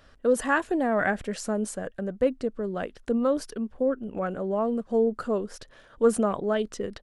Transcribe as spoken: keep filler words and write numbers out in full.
It was half an hour after sunset, and the Big Dipper light, the most important one along the whole coast, was not lighted.